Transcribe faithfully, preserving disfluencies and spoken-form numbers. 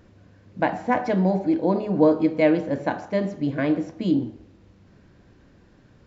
but such a move will only work if there is a substance behind the spin